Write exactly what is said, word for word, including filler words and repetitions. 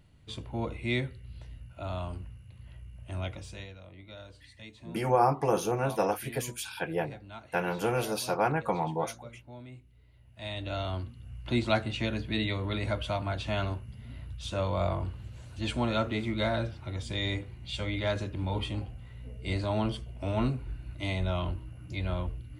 support here. Um, and like I said, uh, you guys stay tuned. Viu a amples zones de l'Àfrica subsahariana, tant en zones de sabana com en boscos. And um, please like and share this video. It really helps out my channel. So um, just want to update you guys. Like I said, show you guys that the motion is on on, and um, you know.